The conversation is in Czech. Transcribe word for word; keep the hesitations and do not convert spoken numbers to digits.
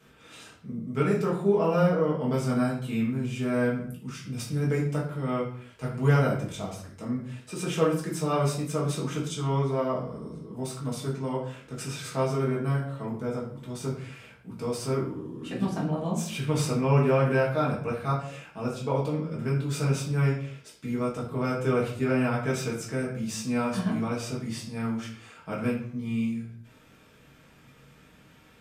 Byly trochu ale omezené tím, že už nesměly být tak, tak bujaré ty přásky. Tam se sešla vždycky celá vesnice, aby se ušetřilo za vosk na světlo, tak se scházeli v jedné chalupě, tak u toho se, u toho se všechno semlalo. Všechno semlalo, dělala kde jaká neplecha, ale třeba o tom adventu se nesměly zpívat takové ty lehtivé nějaké světské písně a zpívaly se písně už adventní,